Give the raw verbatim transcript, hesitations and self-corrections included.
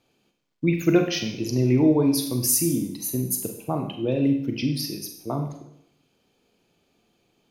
Reproduction is nearly always from seed, since the plant rarely produces plantle.